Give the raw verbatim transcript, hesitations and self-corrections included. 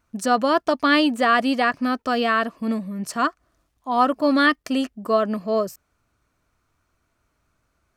जब तपाईँ जारी राख्न तयार हुनुहुन्छ, अर्कोमा क्लिक गर्नुहोस्।